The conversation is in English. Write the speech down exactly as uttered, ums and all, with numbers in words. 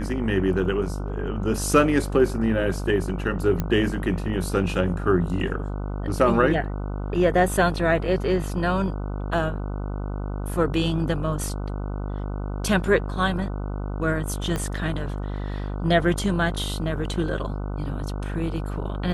maybe that it was the sunniest place in the United States in terms of days of continuous sunshine per year. Does that sound right? Yeah, yeah, that sounds right. It is known uh, for being the most temperate climate, where it's just kind of never too much, never too little. You know, it's pretty cool. And